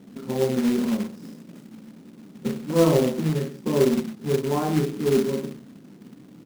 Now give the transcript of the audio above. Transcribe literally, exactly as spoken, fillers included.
culinary arts. The smell of being exposed to a variety of foods